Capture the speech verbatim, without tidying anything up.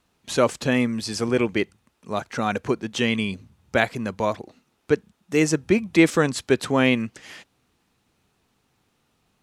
Soft Teams is a little bit like trying to put the genie back in the bottle. But there's a big difference between